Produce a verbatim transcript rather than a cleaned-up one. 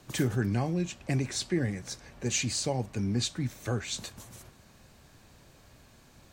to her knowledge and experience that she solved the mystery first.